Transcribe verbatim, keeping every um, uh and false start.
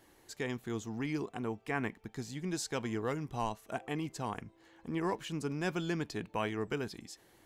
This game feels real and organic because you can discover your own path at any time, and your options are never limited by your abilities.